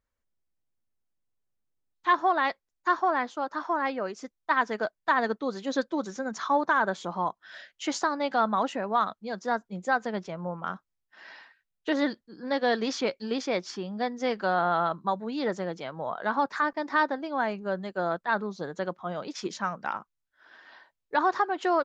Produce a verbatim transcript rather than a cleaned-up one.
他后来他后来说，他后来有一次大这个大这个肚子，就是肚子真的超大的时候，去上那个毛血旺，你有知道你知道这个节目吗？就是那个李雪李雪琴跟这个毛不易的这个节目，然后他跟他的另外一个那个大肚子的这个朋友一起上的，然后他们就